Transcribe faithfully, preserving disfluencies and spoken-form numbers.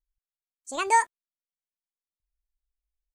セカンド